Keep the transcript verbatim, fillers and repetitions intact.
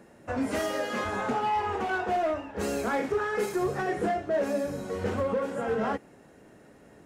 I try to accept it.